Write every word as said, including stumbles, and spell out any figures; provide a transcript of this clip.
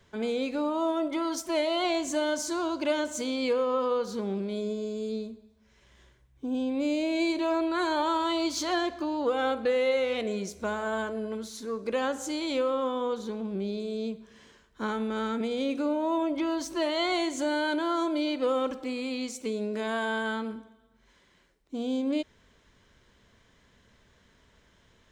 Amigo, giustezza su grazioso mi, Imirona Shakua benis panu su grazioso mi. Amigo, giustezza non mi portisti in gan.